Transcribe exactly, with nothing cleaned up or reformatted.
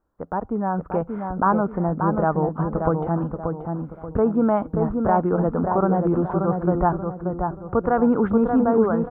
Partizánske, Vánoce nad Dúbravou a Topoľčany. Prejdime na správy ohľadom koronavírusu zo sveta. Potraviny už nechýbajú len